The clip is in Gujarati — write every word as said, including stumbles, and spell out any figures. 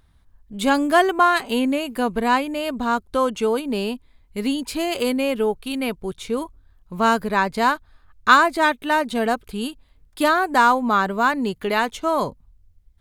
જંગલમાં એને ગભરાઈને ભાગતો જોઈને, રીંછે એને રોકીને પૂછ્યું, વાઘરાજા, આજ આટલા ઝડપથી ક્યાં દાવ મારવા નીકળ્યા છો?.